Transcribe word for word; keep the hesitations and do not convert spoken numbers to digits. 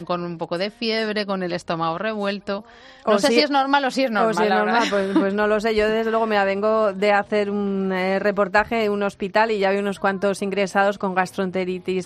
con un poco de fiebre, con el estómago revuelto. No o sé si, si es normal o si es normal. O si es normal, pues, pues no lo sé. Yo desde luego, mira, vengo de hacer un eh, reportaje en un hospital y ya vi unos cuantos ingresados con gastroenteritis